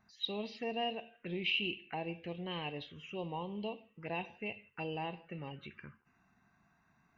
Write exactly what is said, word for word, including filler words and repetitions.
Sorcerer riuscì a ritornare sul suo mondo grazie all'arte magica.